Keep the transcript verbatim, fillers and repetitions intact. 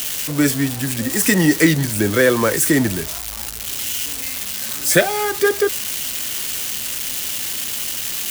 bees bi Diouf liggéey est-ce que ñii ay nit leen réellement est-ce que ay nit leen c'est